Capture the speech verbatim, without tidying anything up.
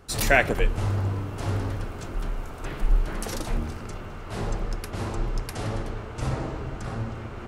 lose track of it.